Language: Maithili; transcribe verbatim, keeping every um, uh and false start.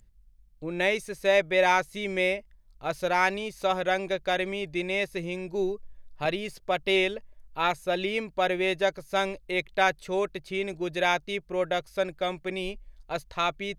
उन्नैस सए बेरासीमे, असरानी सह रङ्गकर्मी दिनेश हिंगू, हरीश पटेल आ सलीम परवेजक सङ्ग एकटा छोटछीन गुजराती प्रोडक्शन कम्पनी स्थापित कयलनि।